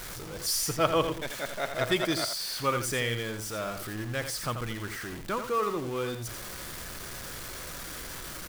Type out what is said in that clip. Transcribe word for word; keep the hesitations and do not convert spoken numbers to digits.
for this. So I think this, what I'm saying is, uh, for your next company retreat, don't go to the woods.